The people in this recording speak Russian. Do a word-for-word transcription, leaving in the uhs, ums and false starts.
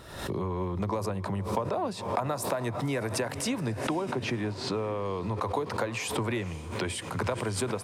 э, на глаза никому не попадалась, она станет не радиоактивной только через э, ну, какое-то количество времени. То есть, когда произойдет